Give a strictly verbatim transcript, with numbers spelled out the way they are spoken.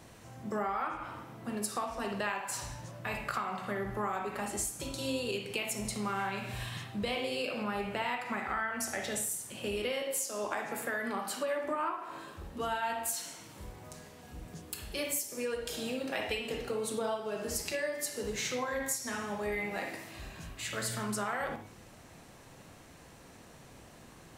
bra. When it's hot like that, I can't wear a bra because it's sticky, it gets into my belly, my back, my arms. I just hate it, so I prefer not to wear a bra, but it's really cute. I think it goes well with the skirts, with the shorts. Now I'm wearing like shorts from Zara.